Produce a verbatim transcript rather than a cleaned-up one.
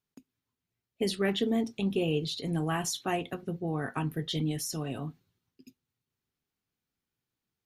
His regiment engaged in the last fight of the war on Virginia soil.